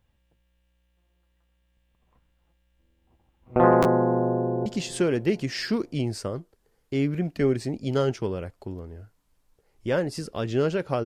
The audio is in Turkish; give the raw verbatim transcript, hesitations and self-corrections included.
Bir kişi söyledi ki şu insan evrim teorisini inanç olarak kullanıyor. Yani siz acınacak halde